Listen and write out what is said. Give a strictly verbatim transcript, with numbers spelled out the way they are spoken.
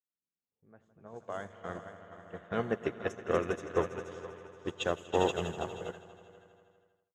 You must know by heart the Hermetic astrological books, which are four in number.